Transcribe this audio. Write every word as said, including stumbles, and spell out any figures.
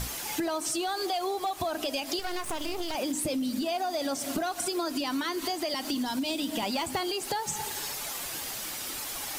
Explosión de humo, porque de aquí van a salir la, el semillero de los próximos diamantes de Latinoamérica. ¿Ya están listos?